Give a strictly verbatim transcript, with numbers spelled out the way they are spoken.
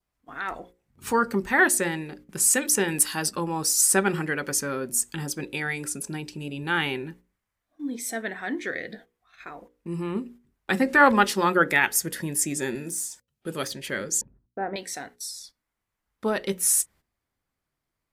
Wow. For comparison, The Simpsons has almost seven hundred episodes and has been airing since nineteen eighty-nine. Only seven hundred? Wow. Mm-hmm. I think there are much longer gaps between seasons with Western shows. That makes sense. But it's